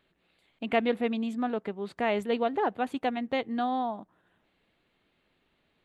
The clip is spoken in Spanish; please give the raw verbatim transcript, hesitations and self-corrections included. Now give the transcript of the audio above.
En cambio, el feminismo lo que busca es la igualdad. Básicamente, no,